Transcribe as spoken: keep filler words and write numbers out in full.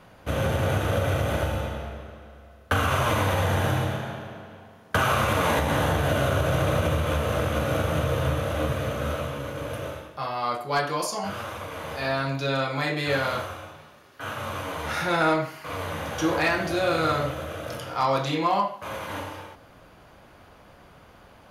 Uh, quite awesome, and uh, maybe uh, uh, to end uh, our demo,